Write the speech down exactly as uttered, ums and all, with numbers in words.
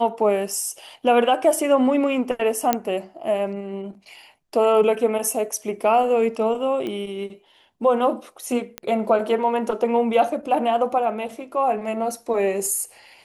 Oh, pues la verdad que ha sido muy, muy interesante em, todo lo que me has explicado y todo. Y bueno, si en cualquier momento tengo un viaje planeado para México, al menos pues